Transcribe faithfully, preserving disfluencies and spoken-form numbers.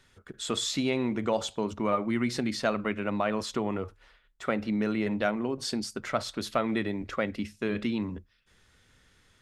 So seeing the Gospels go out, we recently celebrated a milestone of twenty million downloads since the Trust was founded in twenty thirteen.